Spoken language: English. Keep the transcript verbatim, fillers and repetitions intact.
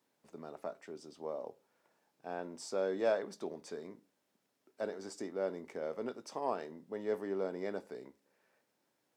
the manufacturers as well. And so, yeah, it was daunting, and it was a steep learning curve. And at the time, whenever you're learning anything,